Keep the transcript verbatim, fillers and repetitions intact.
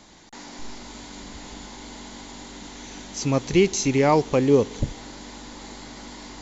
смотреть сериал полет